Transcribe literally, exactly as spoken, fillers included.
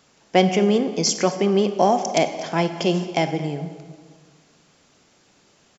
Benjamin is dropping me off at Tai Keng Avenue.